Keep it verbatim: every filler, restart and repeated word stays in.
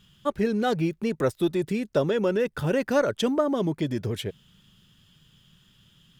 આ ફિલ્મના ગીતની પ્રસ્તુતિથી તમે મને ખરેખર અચંબામાં મૂકી દીધો છે!